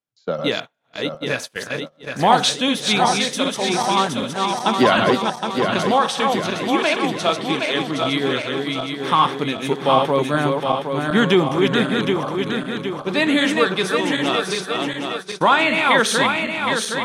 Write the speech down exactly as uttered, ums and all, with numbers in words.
So yeah. So, yeah, that's fair. I, yeah, Mark Stoops being he's totally fine. No, I'm yeah, fine. Because yeah, Mark Stoops, yeah, you make Kentucky every year, every year, competent football program. You're doing, you're doing, you're doing, you're doing. But then here's where it gets a little nuts. Brian Harsin.